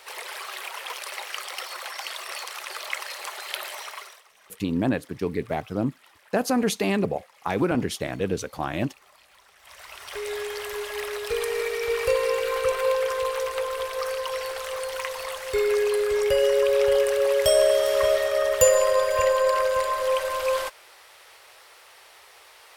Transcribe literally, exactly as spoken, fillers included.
fifteen minutes, but you'll get back to them. That's understandable. I would understand it as a client.